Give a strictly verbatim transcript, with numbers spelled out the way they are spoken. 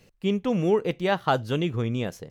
কিন্তু মোৰ এতিয়া সাতজনী ঘৈণী আছে